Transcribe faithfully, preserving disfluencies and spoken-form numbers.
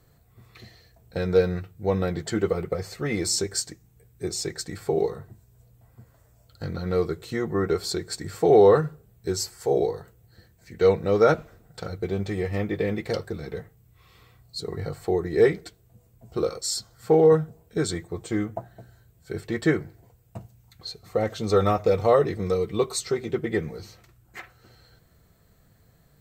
And then one hundred ninety-two divided by three is sixty is sixty-four. And I know the cube root of sixty-four is four. If you don't know that, type it into your handy-dandy calculator. So we have forty-eight plus four is equal to fifty-two. So fractions are not that hard, even though it looks tricky to begin with.